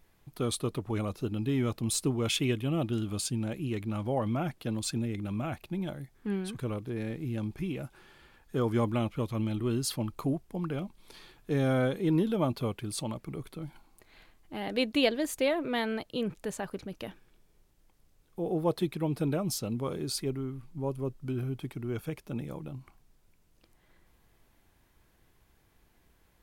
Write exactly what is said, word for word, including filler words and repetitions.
jag stöter på hela tiden, det är ju att de stora kedjorna driver sina egna varumärken och sina egna märkningar, mm. så kallade E M P. Och vi har bland annat pratat med Louise från Coop om det. Är ni leverantör till sådana produkter? Vi är delvis det, men inte särskilt mycket. Och, och vad tycker du om tendensen? Vad, ser du, vad, vad, hur tycker du effekten är av den?